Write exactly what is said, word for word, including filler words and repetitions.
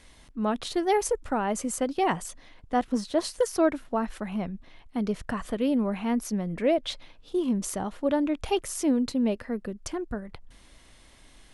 Much to their surprise, he said yes, that was just the sort of wife for him, and if Catherine were handsome and rich, he himself would undertake soon to make her good-tempered.